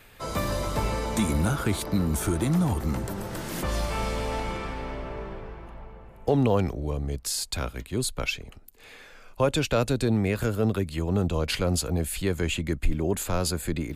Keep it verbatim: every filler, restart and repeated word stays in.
Die Nachrichten für den Norden. Um neun Uhr mit Tarek Yusbashi. Heute startet in mehreren Regionen Deutschlands eine vierwöchige Pilotphase für die